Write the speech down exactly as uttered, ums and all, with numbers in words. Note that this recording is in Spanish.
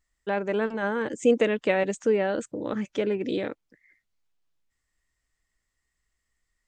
Hablar de la nada sin tener que haber estudiado es como, ay, qué alegría.